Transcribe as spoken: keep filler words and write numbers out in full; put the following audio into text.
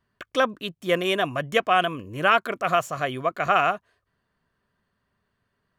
club इत्यनेन मद्यपानं निराकृतः सः युवकः